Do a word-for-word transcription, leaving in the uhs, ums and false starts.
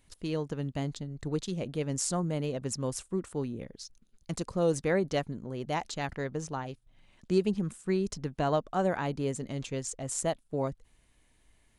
field of invention to which he had given so many of his most fruitful years, and to close very definitely that chapter of his life, leaving him free to develop other ideas and interests as set forth